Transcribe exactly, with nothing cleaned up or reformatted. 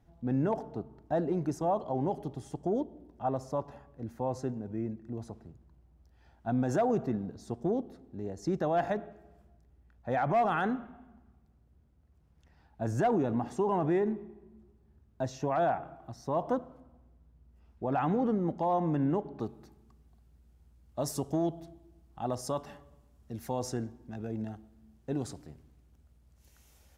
من نقطة الانكسار أو نقطة السقوط على السطح الفاصل ما بين الوسطين. أما زاوية السقوط اللي هي سيتا واحد هي عبارة عن الزاوية المحصورة ما بين الشعاع الساقط والعمود المقام من نقطة السقوط على السطح الفاصل ما بين الوسطين.